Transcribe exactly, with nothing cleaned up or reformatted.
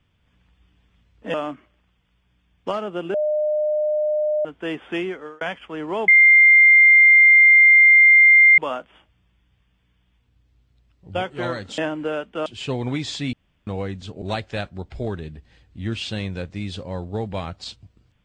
Uh, a lot of the that they see are actually robots. Doctor, right. and that. Uh, so when we see humanoids like that reported, you're saying that these are robots